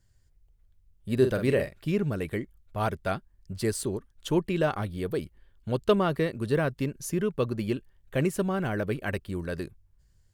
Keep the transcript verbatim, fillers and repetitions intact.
இது தவிர கீர் மலைகள், பார்தா, ஜெஸ்ஸோர், சோட்டிலா ஆகியவை மொத்தமாக குஜராத்தின் சிறு பகுதியில் கணிசமான அளவை அடக்கியுள்ளது.